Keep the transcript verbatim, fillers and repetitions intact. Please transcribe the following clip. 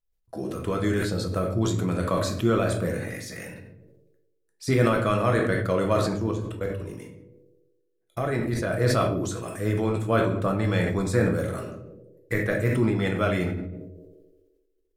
kuuta tuhatyhdeksänsataakuusikymmentäkaksi työläisperheeseen. Siihen aikaan Ari-Pekka oli varsin suosittu etunimi. Arin isä Esa Uusela ei voinut vaikuttaa nimeen kuin sen verran, että etunimien väliin